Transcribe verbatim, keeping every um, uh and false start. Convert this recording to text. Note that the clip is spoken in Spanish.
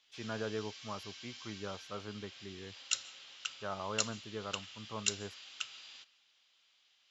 China ya llegó como a su pico y ya estás en declive. Ya obviamente llegará a un punto donde se